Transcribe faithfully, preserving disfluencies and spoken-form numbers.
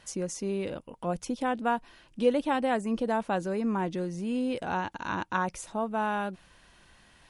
سیاسی قاطی کرد و گله کرده از اینکه در فضای مجازی عکس‌ها و